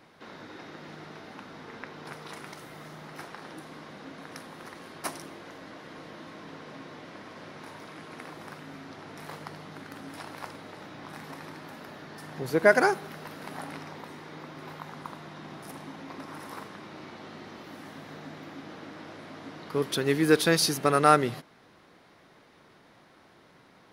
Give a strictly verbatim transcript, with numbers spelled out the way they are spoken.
उसे क्या करा? Kurczę, nie widzę części z bananami.